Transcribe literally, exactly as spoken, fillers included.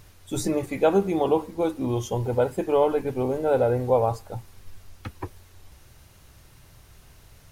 Su significado etimológico es dudoso, aunque parece probable que provenga de la lengua vasca.